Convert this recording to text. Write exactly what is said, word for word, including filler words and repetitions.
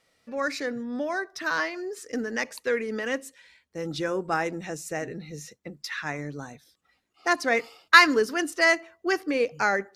abortion more times in the next thirty minutes than Joe Biden has said in his entire life. That's right. I'm Liz Winstead. With me are